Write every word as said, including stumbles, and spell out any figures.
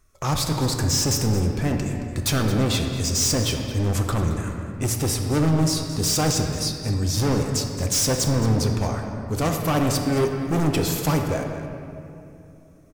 Obstacles consistently impending, determination is essential in overcoming them. It's this willingness, decisiveness, and resilience that sets Marines apart. With our fighting spirit, we don't just fight back,